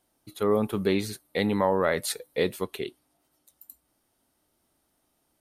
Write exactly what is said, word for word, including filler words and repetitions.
a Toronto-based animal rights advocate.